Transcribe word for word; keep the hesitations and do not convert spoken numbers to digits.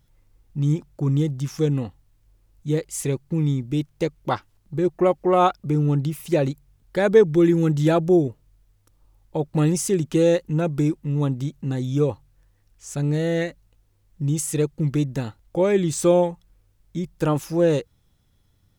ni koni difeno ye srɛku ni be tekpa be klua-klua be wɔndi fiali kɛ be boli wɔndi yabo ɔkpani seli kɛ na be wɔndi na yɔ sangɛ ni srɛku be dan kɔ́ elisɔ i transfer